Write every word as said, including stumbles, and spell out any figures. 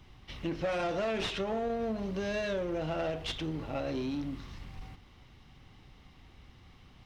and fathers strove their hearts to hide.